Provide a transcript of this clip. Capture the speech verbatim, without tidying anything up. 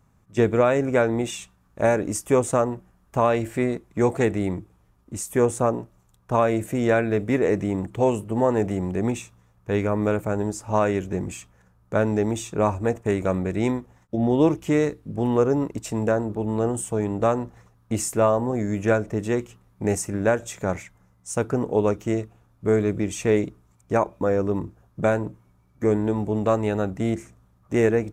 Cebrail gelmiş, eğer istiyorsan Taif'i yok edeyim, istiyorsan Taif'i yerle bir edeyim, toz duman edeyim demiş. Peygamber Efendimiz hayır demiş. Ben demiş rahmet peygamberiyim. Umulur ki bunların içinden, bunların soyundan İslam'ı yüceltecek nesiller çıkar. Sakın ola ki böyle bir şey yapmayalım. Ben gönlüm bundan yana değil diyerek